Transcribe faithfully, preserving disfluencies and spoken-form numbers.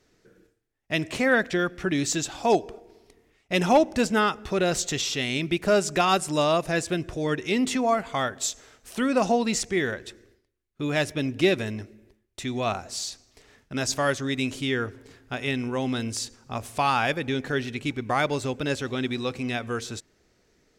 And character produces hope. And hope does not put us to shame because God's love has been poured into our hearts through the Holy Spirit who has been given to us. And as far as reading here uh, in Romans uh, five, I do encourage you to keep your Bibles open as we're going to be looking at verses